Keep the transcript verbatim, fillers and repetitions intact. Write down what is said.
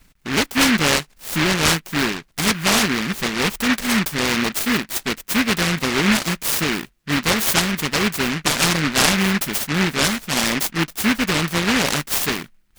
Lift window, C L R Q, add volume for lift and contour in the cheeks with Tigadan Verena X C. Reverse signs of aging by adding volume to smooth laugh lines with Tigadan Verena X C.